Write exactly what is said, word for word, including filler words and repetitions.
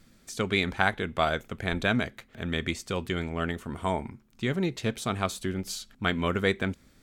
still be impacted by the pandemic and maybe still doing learning from home. Do you have any tips on how students might motivate them?